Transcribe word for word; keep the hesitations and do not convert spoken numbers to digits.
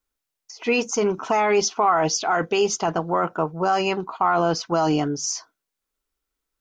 Streets in Clary's Forest are based on the work of William Carlos Williams.